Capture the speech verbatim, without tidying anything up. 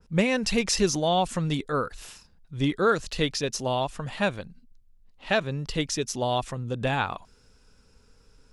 Man takes his law from the earth. The earth takes its law from heaven. Heaven takes its law from the Tao.